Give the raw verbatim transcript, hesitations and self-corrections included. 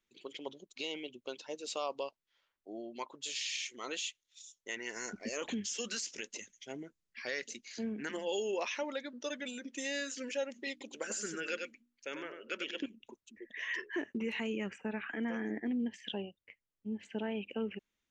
كنت مضغوط جامد وكانت حياتي صعبة، وما كنتش معلش يعني. انا أنا كنت سو ديسبريت يعني، فاهمة حياتي، ان انا امم اوه احاول اجيب درجة الامتياز ومش عارف ايه. كنت بحس ان أنا غبي، فاهمة، غبي غبي كنت كنت دي حقيقة بصراحة. أنا فاهمة. أنا من نفس رأيك، من نفس رأيك أوي.